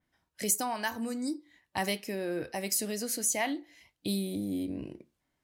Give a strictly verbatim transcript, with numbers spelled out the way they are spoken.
restant en harmonie avec, euh, avec ce réseau social et,